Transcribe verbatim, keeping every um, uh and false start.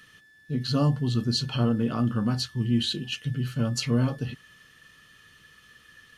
Examples of this apparently ungrammatical usage can be found throughout the history.